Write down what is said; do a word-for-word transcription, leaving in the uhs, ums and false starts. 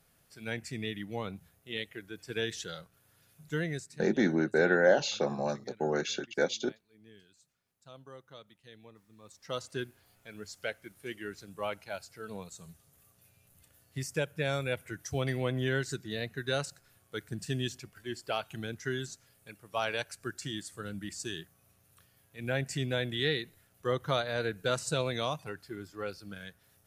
to nineteen eighty-one, he anchored the Today Show. During his Maybe we better ask someone, the boy suggested. News, Tom Brokaw became one of the most trusted and respected figures in broadcast journalism. He stepped down after twenty-one years at the anchor desk, but continues to produce documentaries and provide expertise for N B C. In nineteen ninety-eight, Brokaw added best-selling author to his resume,